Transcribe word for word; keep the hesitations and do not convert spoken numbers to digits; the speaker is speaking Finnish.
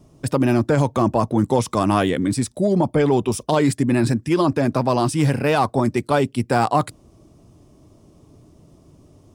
aistaminen on tehokkaampaa kuin koskaan aiemmin. Siis kuuma pelutus, aistiminen, sen tilanteen tavallaan siihen reagointi, kaikki tämä akti.